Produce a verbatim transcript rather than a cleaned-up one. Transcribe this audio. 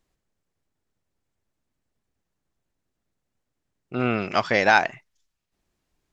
อืมโอเคได้